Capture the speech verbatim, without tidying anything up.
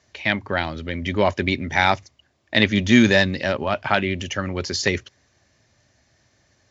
campgrounds? I mean, do you go off the beaten path? And if you do, then uh, what, how do you determine what's a safe place?